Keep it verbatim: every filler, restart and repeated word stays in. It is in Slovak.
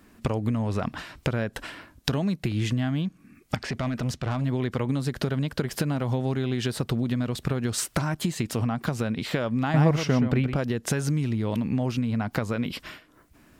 prognózam. Pred tromi týždňami, ak si pamätám správne, boli prognózy, ktoré v niektorých scenároch hovorili, že sa tu budeme rozprávať o státisícoch nakazených. V najhoršom prípade cez milión možných nakazených.